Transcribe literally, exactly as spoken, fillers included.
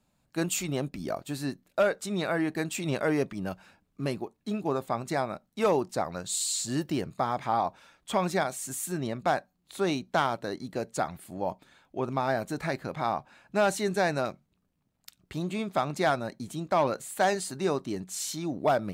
跟去年比啊，就是二今年二月跟去年二月比呢，美国英国的房价呢又涨了 百分之十点八 哦，创下十四年半最大的一个涨幅哦。我的妈呀，这太可怕哦。那现在呢，平均房价呢已经到了 三十六点七五万美